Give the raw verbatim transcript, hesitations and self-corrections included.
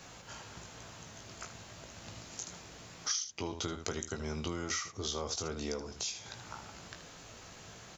Что ты порекомендуешь завтра делать?